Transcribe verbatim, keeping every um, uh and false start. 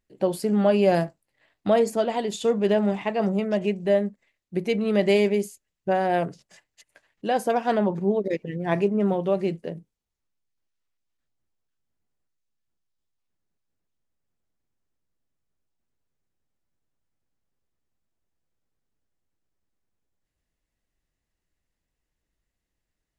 توصيل ميه ميه صالحه للشرب، ده مه- حاجه مهمه جدا. بتبني مدارس. ف لا صراحه انا مبهوره، يعني عاجبني الموضوع جدا.